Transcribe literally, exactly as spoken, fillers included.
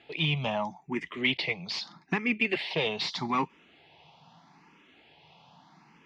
email with greetings. Let me be the first to welcome